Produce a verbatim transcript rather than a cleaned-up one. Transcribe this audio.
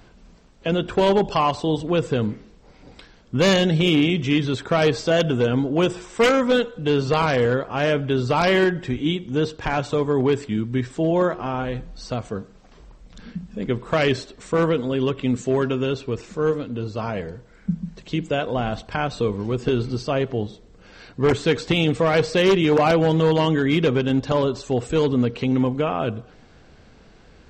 and the twelve apostles with him. Then he, Jesus Christ, said to them, with fervent desire I have desired to eat this Passover with you before I suffer. Think of Christ fervently looking forward to this with fervent desire to keep that last Passover with his disciples. Verse sixteen, for I say to you, I will no longer eat of it until it's fulfilled in the kingdom of God.